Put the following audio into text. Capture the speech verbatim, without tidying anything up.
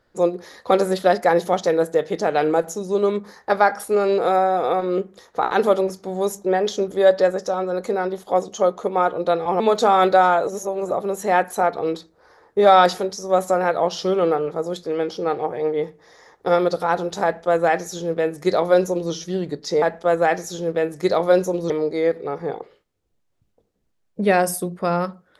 So, und konnte sich vielleicht gar nicht vorstellen, dass der Peter dann mal zu so einem erwachsenen, äh, ähm, verantwortungsbewussten Menschen wird, der sich da um seine Kinder und die Frau so toll kümmert und dann auch noch Mutter und da so ein offenes Herz hat. Und ja, ich finde sowas dann halt auch schön und dann versuche ich den Menschen dann auch irgendwie äh, mit Rat und Tat beiseite zu stehen, wenn es geht, auch wenn es um so schwierige Themen halt beiseite zu stehen, wenn es geht, auch wenn es um so Themen geht. Nachher. Ja, super.